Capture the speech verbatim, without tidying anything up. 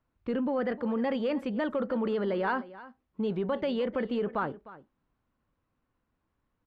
திரும்புவதற்கு முன்னர் ஏன் சிக்னல் கொடுக்க முடியவில்லையா? நீ விபத்தை ஏற்படுத்தி இருப்பாய்.